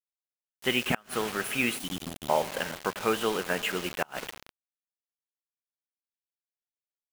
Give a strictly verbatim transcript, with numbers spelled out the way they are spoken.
City Council refused to be involved, and the proposal eventually died.